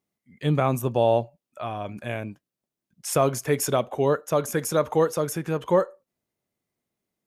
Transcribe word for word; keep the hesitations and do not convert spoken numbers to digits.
inbounds the ball, um, and Suggs takes it up court. Suggs takes it up court. Suggs takes it up court.